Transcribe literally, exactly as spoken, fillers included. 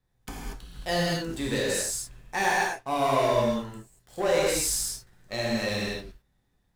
and do this at um place and then